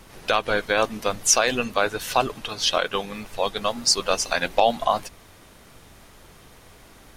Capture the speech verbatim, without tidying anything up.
Dabei werden dann zeilenweise Fallunterscheidungen vorgenommen, so dass eine baumartige